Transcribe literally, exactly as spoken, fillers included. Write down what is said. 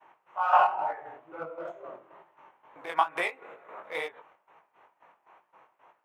Demandé eh,